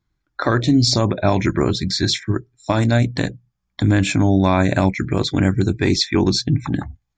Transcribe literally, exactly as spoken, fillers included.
Cartan subalgebras exist for finite-dimensional Lie algebras whenever the base field is infinite.